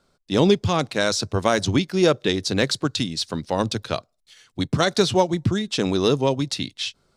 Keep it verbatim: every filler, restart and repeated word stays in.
the only podcast that provides weekly updates and expertise from farm to cup. We practice what we preach and we live what we teach.